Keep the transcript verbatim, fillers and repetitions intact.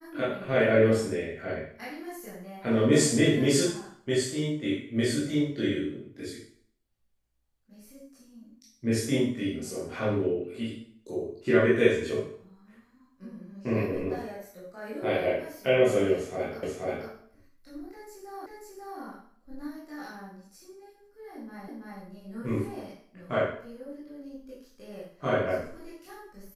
あ、はい、ありますね。はい。あの、メス、メ、メス、メスティンっていう、メスティンというんですよ。メスティンって言います。あの、飯盒、ひ、こう、平べったいやつでしょ？うんうんうん。はいはい。あります、あります。はい。はい。うん。はい。はいはい。